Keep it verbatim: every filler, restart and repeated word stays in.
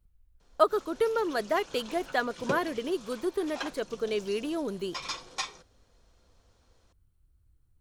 ఒక కుటుంబం వద్ద టిగ్గర్ తమ కుమారుడిని గుద్దుతున్నట్లు చెప్పుకునే వీడియో ఉంది.